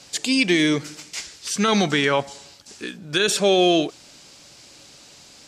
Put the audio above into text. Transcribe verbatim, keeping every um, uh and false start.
Ski-Doo snowmobile, this whole